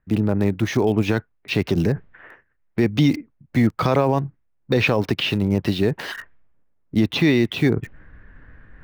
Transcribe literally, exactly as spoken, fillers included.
bilmem ne duşu olacak şekilde ve bir büyük karavan beş altı kişinin yeteceği. Yetiyor yetiyor.